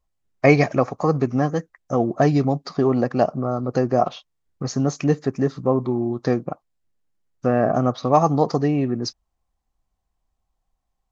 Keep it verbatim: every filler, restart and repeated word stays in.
اي لو فكرت بدماغك او اي منطق يقول لك لا ما, ما ترجعش، بس الناس تلف تلف برضه وترجع. فانا بصراحه النقطه دي بالنسبه